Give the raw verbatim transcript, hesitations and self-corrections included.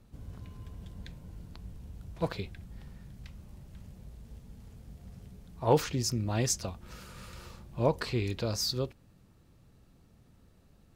Okay. Aufschließen Meister. Okay, das wird...